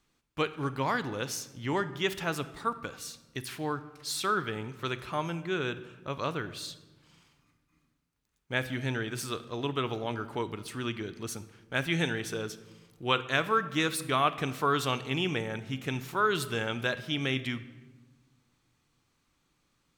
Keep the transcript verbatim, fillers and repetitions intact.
But regardless, your gift has a purpose. It's for serving for the common good of others. Matthew Henry, this is a, a little bit of a longer quote, but it's really good. Listen, Matthew Henry says, "Whatever gifts God confers on any man, he confers them that he may do